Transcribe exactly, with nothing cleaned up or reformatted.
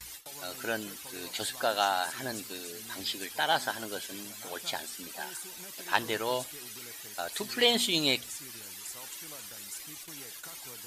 어, 그런 그 교습가가 하는 그 방식을 따라서 하는 것은 옳지 않습니다. 반대로 어, 투플레인 스윙의